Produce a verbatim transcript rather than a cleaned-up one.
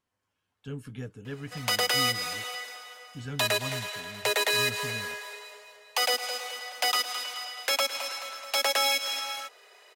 Don't forget that everything you do in life is only one thing and nothing else.